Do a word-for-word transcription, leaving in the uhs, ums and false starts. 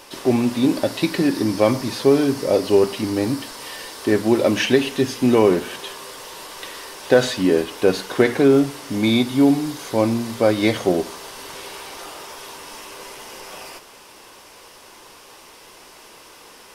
Um den Artikel im Vampisol-Sortiment, der wohl am schlechtesten läuft. Das hier, das Crackle Medium von Vallejo.